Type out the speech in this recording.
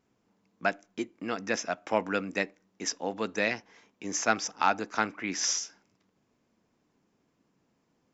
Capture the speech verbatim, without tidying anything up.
but it not just a problem that is over there in some other countries